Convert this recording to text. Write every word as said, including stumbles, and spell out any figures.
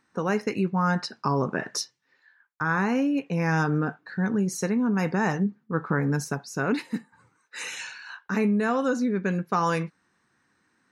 the life that you want, all of it. I am currently sitting on my bed recording this episode. I know those of you who have been following